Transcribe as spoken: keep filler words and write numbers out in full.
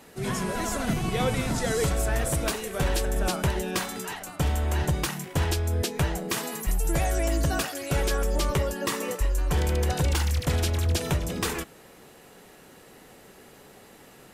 Listen, yo, D J Rick, science Caliber, yeah.